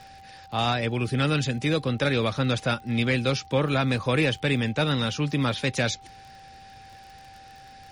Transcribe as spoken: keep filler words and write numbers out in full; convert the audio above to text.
ha evolucionado en sentido contrario, bajando hasta nivel dos por la mejoría experimentada en las últimas fechas.